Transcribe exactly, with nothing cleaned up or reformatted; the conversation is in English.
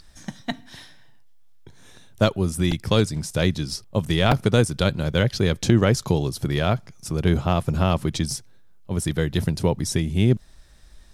That was the closing stages of the Arc. For those that don't know, they actually have two race callers for the Arc. So they do half and half, which is obviously very different to what we see here.